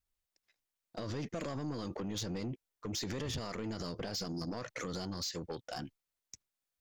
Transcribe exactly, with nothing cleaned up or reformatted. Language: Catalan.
El vell parlava melanconiosament, com si vera ja la ruïna del braç amb la mort rodant al seu voltant.